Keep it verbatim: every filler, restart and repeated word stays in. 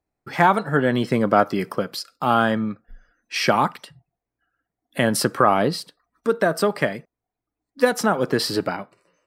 you haven't heard anything about the eclipse, I'm shocked and surprised, but that's okay. That's not what this is about.